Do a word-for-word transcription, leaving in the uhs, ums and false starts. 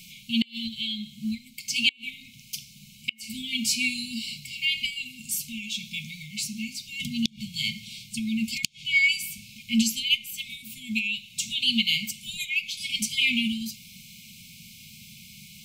you know, um, work together, it's going to kind of splash up everywhere. So that's why we need the lid. So we're going to cover this and just let it simmer for about twenty minutes, or actually until your noodles